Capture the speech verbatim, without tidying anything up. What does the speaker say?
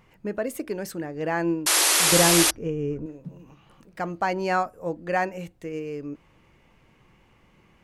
Me parece que no es una gran, gran eh, campaña o gran... este